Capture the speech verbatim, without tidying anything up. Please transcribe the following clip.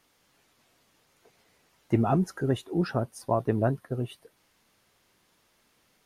Dem Amtsgericht Oschatz war dem Landgericht